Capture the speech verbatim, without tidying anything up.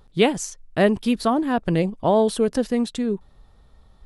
Yes, and keeps on happening, all sorts of things too.